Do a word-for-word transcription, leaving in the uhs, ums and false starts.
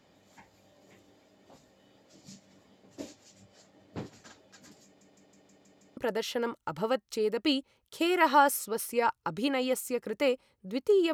प्रदर्शनम् अभवत् चेदपि खेरः स्वस्य अभिनयस्य कृते द्वितीय